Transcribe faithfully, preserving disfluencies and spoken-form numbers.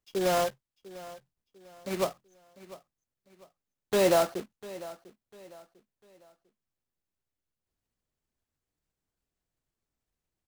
是的，是的，是的，没错，没错，没错，对的，对对的，对对的，对对的。